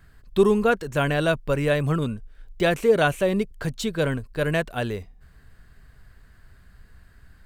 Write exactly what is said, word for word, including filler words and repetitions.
तुरुंगात जाण्याला पर्याय म्हणून त्याचे रासायनिक खच्चीकरण करण्यात आले.